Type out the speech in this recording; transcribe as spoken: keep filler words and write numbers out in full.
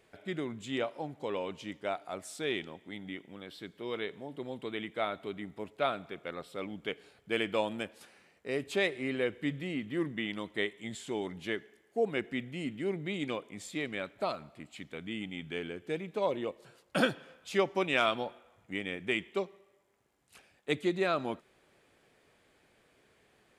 La chirurgia oncologica al seno, quindi un settore molto molto delicato ed importante per la salute delle donne. E c'è il P D di Urbino che insorge. Come P D di Urbino, insieme a tanti cittadini del territorio, ci opponiamo, viene detto, e chiediamo